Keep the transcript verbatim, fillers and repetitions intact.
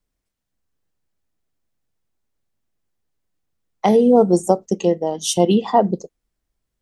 ايوه بالظبط كده، الشريحة